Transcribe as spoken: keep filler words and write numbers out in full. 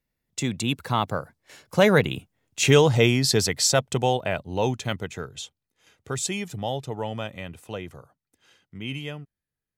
To deep copper. Clarity. Chill haze is acceptable at low temperatures. Perceived malt aroma and flavor. Medium.